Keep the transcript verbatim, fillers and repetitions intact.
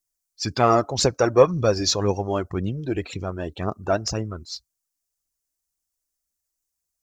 C'est un concept album basé sur le roman éponyme de l'écrivain américain Dan Simmons.